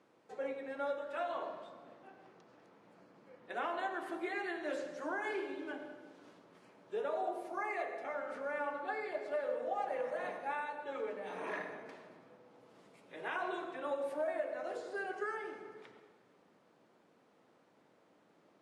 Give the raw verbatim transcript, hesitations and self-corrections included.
speaking in other tongues. And I'll never forget in this dream that old Fred turns around to me and says, "What is that guy doing out there?" And I looked at old Fred. Now this is in a dream.